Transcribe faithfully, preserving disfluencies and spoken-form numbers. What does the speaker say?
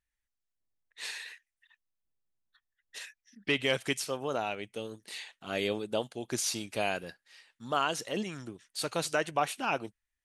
Pegar fica desfavorável. Então, aí eu dá um pouco assim, cara. Mas é lindo. Só que é uma cidade debaixo d'água.